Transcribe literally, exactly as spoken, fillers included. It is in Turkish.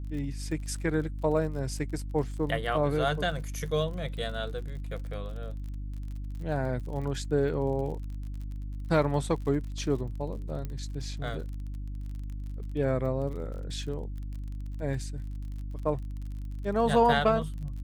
sekiz kerelik falan yani sekiz porsiyonluk ya, ya kahve zaten yapalım. Küçük olmuyor ki, genelde büyük yapıyorlar evet. Yani onu işte o termosa koyup içiyordum falan da hani işte şimdi evet. Bir aralar şey oldu. Neyse bakalım. Yine o ya zaman ben mu?